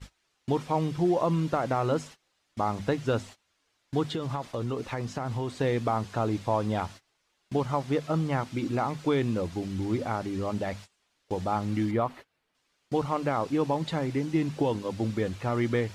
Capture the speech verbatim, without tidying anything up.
một phòng thu âm tại Dallas, bang Texas, một trường học ở nội thành San Jose, bang California, một học viện âm nhạc bị lãng quên ở vùng núi Adirondack của bang New York, một hòn đảo yêu bóng chày đến điên cuồng ở vùng biển Caribe,